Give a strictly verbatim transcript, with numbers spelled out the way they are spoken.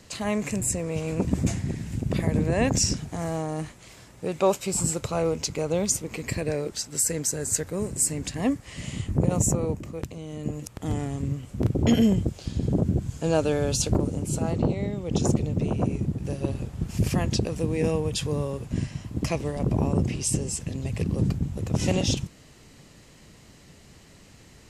time-consuming part of it. Uh, we had both pieces of plywood together so we could cut out the same size circle at the same time. We also put in um, another circle inside here, which is going to be the front of the wheel, which will cover up all the pieces and make it look like a finished